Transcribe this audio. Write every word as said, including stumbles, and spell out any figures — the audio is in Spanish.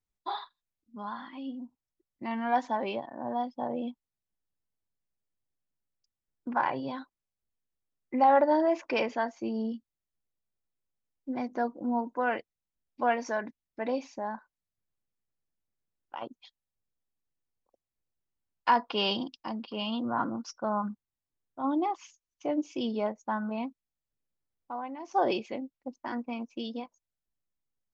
Bye. No, no la sabía, no la sabía. Vaya. La verdad es que es así. Me tocó por, por sorpresa. Vaya. Ok, ok, vamos con, con unas sencillas también. O bueno, eso dicen, que están sencillas.